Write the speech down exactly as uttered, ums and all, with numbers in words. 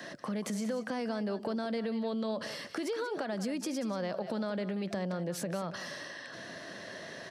これ辻堂海岸で行われるもの、くじはんからじゅういちじまで行われるみたいなんですが、